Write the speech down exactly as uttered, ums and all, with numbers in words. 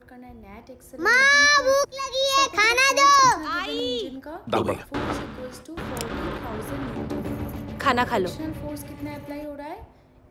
करना है net Excel. माँ भूख लगी है, खाना दो। आई force equals to forty thousand Newton. खाना खा लो। फोर्स कितना अप्लाई हो रहा है?